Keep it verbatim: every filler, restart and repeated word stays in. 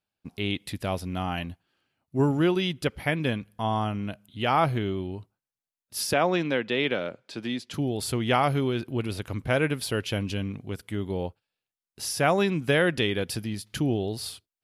eight, two thousand nine, were really dependent on Yahoo selling their data to these tools. So Yahoo is, which was a competitive search engine with Google, selling their data to these tools